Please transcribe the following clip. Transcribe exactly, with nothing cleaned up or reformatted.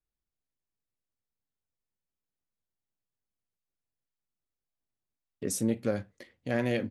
Kesinlikle. Yani